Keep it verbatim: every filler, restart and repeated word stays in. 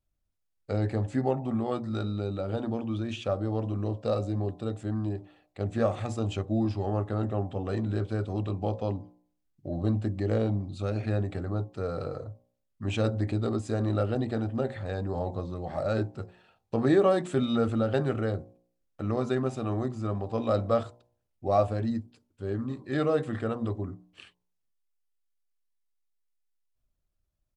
آه، كان في برضو اللي هو ال- ال- الاغاني برضو زي الشعبيه برضو اللي هو بتاع زي ما قلت لك فهمني. كان فيها حسن شاكوش وعمر كمان كانوا مطلعين اللي هي بتاعت عود البطل وبنت الجيران. صحيح يعني كلمات آه، مش قد كده، بس يعني الاغاني كانت ناجحه يعني وعجز- وحققت. طب ايه رايك في ال- في الاغاني الراب اللي هو زي مثلا ويجز لما طلع البخت وعفاريت؟ فاهمني، ايه رايك في الكلام ده كله؟